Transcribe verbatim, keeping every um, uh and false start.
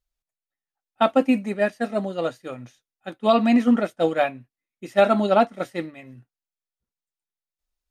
Ha patit diverses remodelacions, actualment és un restaurant i s'ha remodelat recentment.